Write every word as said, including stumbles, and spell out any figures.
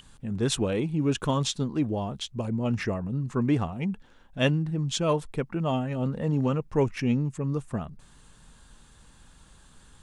In this way he was constantly watched by Moncharmin from behind, and himself kept an eye on anyone approaching from the front.